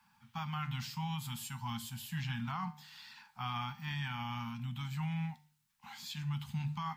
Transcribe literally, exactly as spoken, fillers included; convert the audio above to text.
pas mal de choses sur euh, ce sujet-là. Euh, et euh, nous devions, si je ne me trompe pas,